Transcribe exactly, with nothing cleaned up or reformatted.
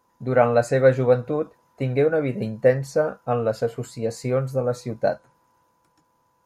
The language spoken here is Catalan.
Durant la seva joventut tingué una vida intensa en les associacions de la ciutat.